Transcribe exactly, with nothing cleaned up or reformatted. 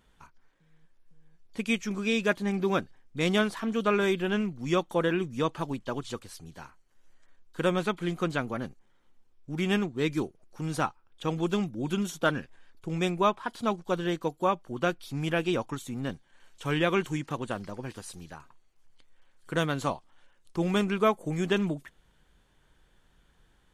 특히 중국의 이 같은 행동은 매년 삼조 달러에 이르는 무역 거래를 위협하고 있다고 지적했습니다. 그러면서 블링컨 장관은 우리는 외교, 군사, 정보 등 모든 수단을 동맹과 파트너 국가들의 것과 보다 긴밀하게 엮을 수 있는 전략을 도입하고자 한다고 밝혔습니다. 그러면서 동맹들과 공유된 목표